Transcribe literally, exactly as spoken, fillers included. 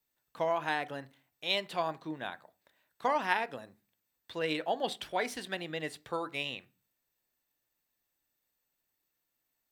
Carl Hagelin, and Tom Kuhnhackl. Carl Hagelin played almost twice as many minutes per game